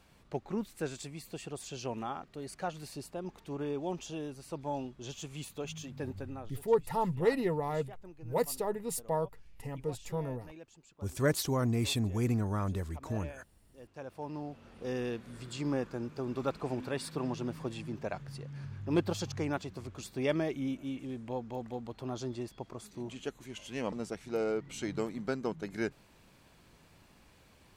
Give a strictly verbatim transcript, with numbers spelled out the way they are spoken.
Pokrótce rzeczywistość rozszerzona to jest każdy system, który łączy ze sobą rzeczywistość, czyli ten, ten nasz... Before Tom Brady arrived, what started to spark Tampa's turnaround? With threats to our nation waiting around every corner. Telefonu y, widzimy ten, tę dodatkową treść, z którą możemy wchodzić w interakcję. No my troszeczkę inaczej to wykorzystujemy, i, i, bo, bo, bo, bo to narzędzie jest po prostu... Dzieciaków jeszcze nie ma, one za chwilę przyjdą i będą te gry.